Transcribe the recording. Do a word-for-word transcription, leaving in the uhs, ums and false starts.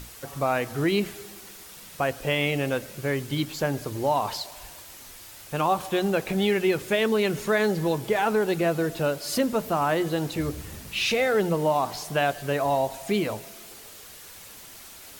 by grief, by pain, and a very deep sense of loss. And often the community of family and friends will gather together to sympathize and to share in the loss that they all feel.